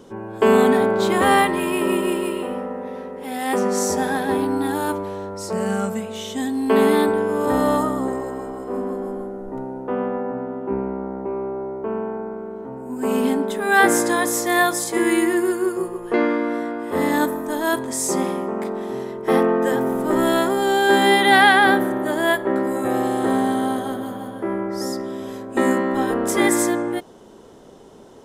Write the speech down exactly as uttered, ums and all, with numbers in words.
On a journey as a sign of salvation and hope, we entrust ourselves to you, health of the sick at the foot of the cross. You participate.